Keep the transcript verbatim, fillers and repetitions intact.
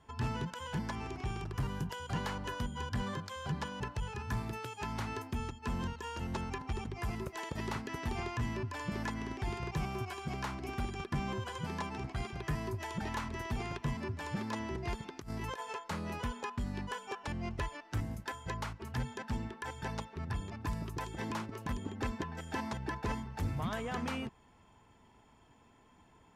माया में